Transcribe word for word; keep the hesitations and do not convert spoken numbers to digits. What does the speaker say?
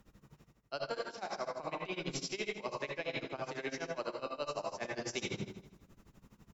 A third charge of committing mischief was taken into consideration for the purpose of sentencing.